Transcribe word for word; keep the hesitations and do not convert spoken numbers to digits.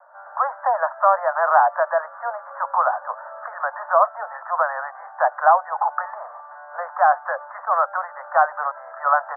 Questa è la storia narrata da Lezioni di cioccolato, film d'esordio del giovane regista Claudio Coppellini. Nel cast ci sono attori del calibro di Violante